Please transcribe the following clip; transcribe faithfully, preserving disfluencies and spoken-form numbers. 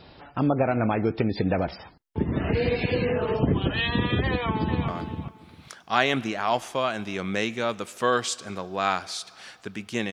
amma gara namaayyootti isin dabarsa. I am the Alpha and the Omega, the first and the last, the beginning.